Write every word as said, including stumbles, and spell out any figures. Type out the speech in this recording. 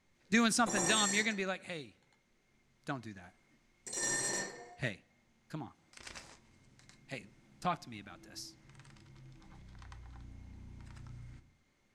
doing something dumb, you're going to be like, hey, don't do that. Hey, come on. Hey, talk to me about this.